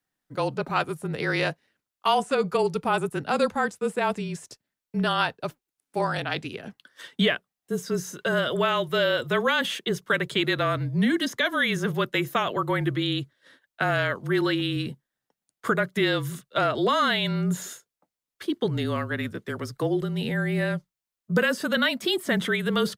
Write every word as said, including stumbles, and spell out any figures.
gold deposits in the area. Also gold deposits in other parts of the Southeast, not a foreign idea. Yeah. This was, uh, while the, the rush is predicated on new discoveries of what they thought were going to be uh, really productive uh, lines, people knew already that there was gold in the area. But as for the nineteenth century, the most